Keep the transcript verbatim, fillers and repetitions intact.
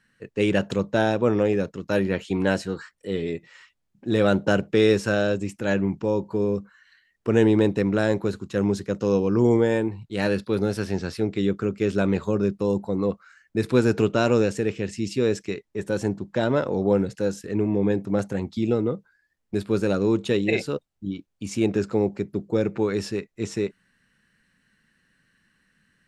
de ir a trotar, bueno, no ir a trotar, ir al gimnasio, eh, levantar pesas, distraerme un poco, poner mi mente en blanco, escuchar música a todo volumen, ya después, ¿no? Esa sensación que yo creo que es la mejor de todo cuando después de trotar o de hacer ejercicio es que estás en tu cama o bueno, estás en un momento más tranquilo, ¿no? Después de la ducha y Sí. eso, y, y sientes como que tu cuerpo, ese, ese